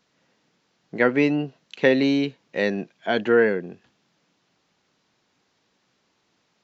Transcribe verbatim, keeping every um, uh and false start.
Gavyn Kaye and Ardeth